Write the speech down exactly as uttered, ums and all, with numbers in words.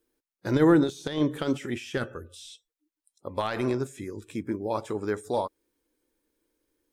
And there were in the same country shepherds, abiding in the field, keeping watch over their flock.